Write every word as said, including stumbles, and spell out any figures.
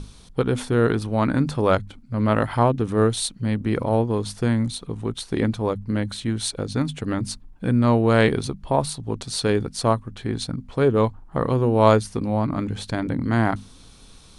But if there is one intellect, no matter how diverse may be all those things of which the intellect makes use as instruments, in no way is it possible to say that Socrates and Plato are otherwise than one understanding man.